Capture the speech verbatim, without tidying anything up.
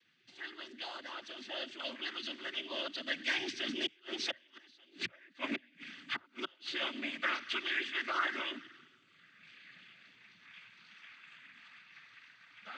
With God, I just flow rivers of living water, the gangsters need and say, have mercy on me about today's revival.